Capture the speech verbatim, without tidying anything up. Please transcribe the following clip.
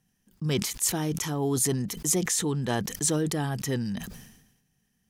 mit zweitausendsechshundert Soldaten.